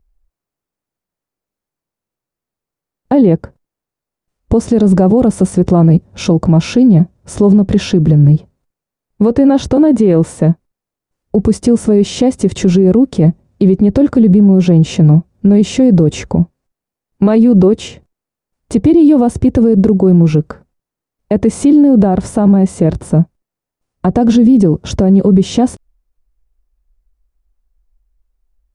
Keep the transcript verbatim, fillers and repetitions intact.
Олег. После разговора со Светланой шел к машине, словно пришибленный. Вот и на что надеялся. Упустил свое счастье в чужие руки, и ведь не только любимую женщину, но еще и дочку. Мою дочь. Теперь ее воспитывает другой мужик. Это сильный удар в самое сердце. А также видел, что они обе счастливы.